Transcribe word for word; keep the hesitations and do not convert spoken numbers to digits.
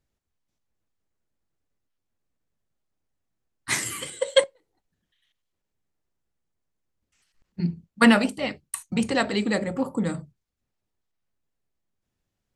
Mm. Bueno, ¿viste, viste la película Crepúsculo?